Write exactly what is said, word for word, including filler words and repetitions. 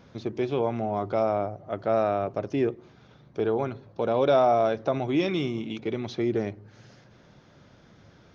once pesos vamos a cada, a cada partido. Pero bueno, por ahora estamos bien y, y queremos seguir eh,